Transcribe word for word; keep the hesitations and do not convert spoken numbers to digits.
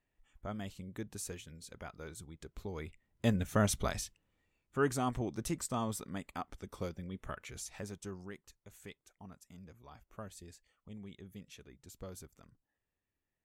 by making good decisions about those we deploy in the first place. For example, the textiles that make up the clothing we purchase has a direct effect on its end-of-life process when we eventually dispose of them.